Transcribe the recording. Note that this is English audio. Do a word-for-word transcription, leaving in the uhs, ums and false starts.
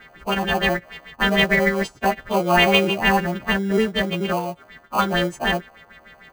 one another and in a very respectful way and, and move the needle on those uh,